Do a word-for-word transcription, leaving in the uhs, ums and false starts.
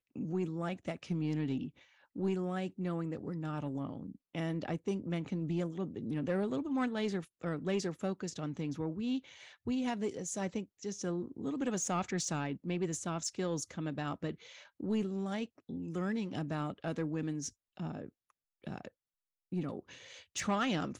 we like that community. We like knowing that we're not alone. And I think men can be a little bit, you know, they're a little bit more laser or laser focused on things where we, we have this, I think, just a little bit of a softer side. Maybe the soft skills come about, but we like learning about other women's, uh, uh, you know, triumph